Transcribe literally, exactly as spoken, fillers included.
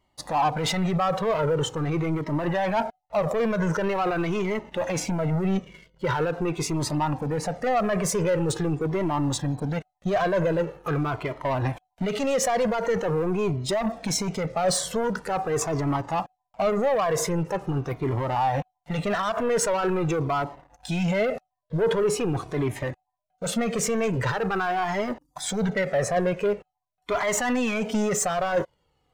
उसका ऑपरेशन की बात हो, अगर उसको नहीं देंगे तो मर जाएगा और कोई मदद करने वाला नहीं है, तो ऐसी मजबूरी की हालत में किसी मुसलमान को दे सकते हैं और ना किसी गैर मुस्लिम को दे, नॉन मुस्लिम को दे। ये अलग अलग उलमा के अक़वाल हैं। लेकिन ये सारी बातें तब होंगी जब किसी के पास सूद का पैसा जमा था और वो वारिसीन तक मुंतकिल हो रहा है। लेकिन आपने सवाल में जो बात की है वो थोड़ी सी मुख्तलिफ है। उसमें किसी ने घर बनाया है सूद पे पैसा लेके, तो ऐसा नहीं है कि ये सारा